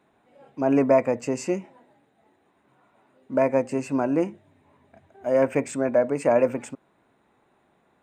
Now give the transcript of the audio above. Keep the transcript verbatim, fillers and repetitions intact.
మళ్ళీ బ్యాక్ వచ్చేసి బ్యాక్ వచ్చేసి మళ్ళీ ఎఫెక్ట్స్ మీద ట్యాప్ చేసి యాడ్ ఎఫెక్ట్స్